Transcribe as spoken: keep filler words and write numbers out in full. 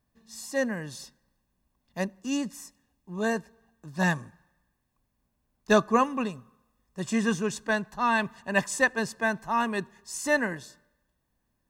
sinners and eats with them. They're grumbling that Jesus would spend time and accept and spend time with sinners.